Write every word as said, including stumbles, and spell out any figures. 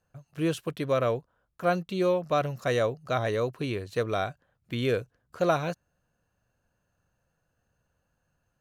बृहस्पतिबाराव क्रान्तीय बारहुंखायाव गाहायाव फैयो जेब्ला बेयो खोलाहा